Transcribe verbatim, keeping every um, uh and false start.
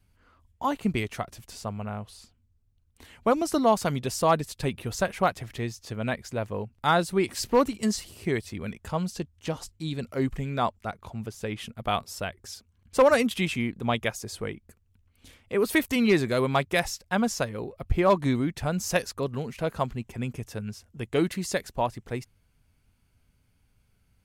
I can be attractive to someone else. When was the last time you decided to take your sexual activities to the next level? As we explore the insecurity when it comes to just even opening up that conversation about sex. So I want to introduce you to my guest this week. It was fifteen years ago when my guest Emma Sale, a P R guru turned sex god, launched her company Killing Kittens, the go-to sex party place.